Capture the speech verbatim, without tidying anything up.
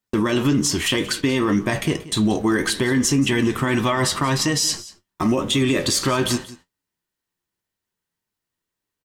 the relevance of Shakespeare and Beckett to what we're experiencing during the coronavirus crisis, and what Juliet describes as